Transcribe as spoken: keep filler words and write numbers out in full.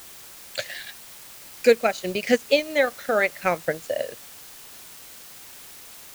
Good question, because in their current conferences,